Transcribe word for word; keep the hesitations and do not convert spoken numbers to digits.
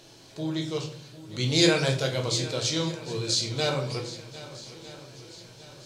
públicos vinieran a esta capacitación o designaran